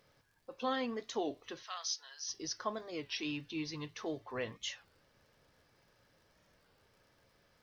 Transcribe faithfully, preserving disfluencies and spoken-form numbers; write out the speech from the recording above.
Applying the torque to fasteners is commonly achieved using a torque wrench.